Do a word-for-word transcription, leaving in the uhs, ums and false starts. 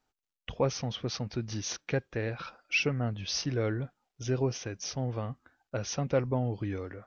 trois cent soixante-dix quater chemin du Silhol, zéro sept, cent vingt à Saint-Alban-aux-Rioles